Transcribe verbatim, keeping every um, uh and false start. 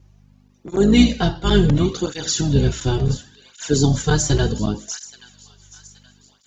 Monet a peint une autre version de la femme, faisant face à la droite.